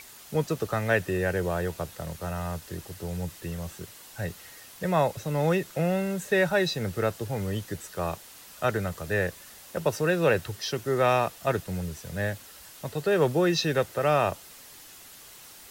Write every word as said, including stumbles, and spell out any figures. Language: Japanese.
もうちょっと考えてやればよかったのかなということを思っています。はい。でまあその音声配信のプラットフォームいくつかある中でやっぱそれぞれ特色があると思うんですよね。まあ、例えばボイシーだったら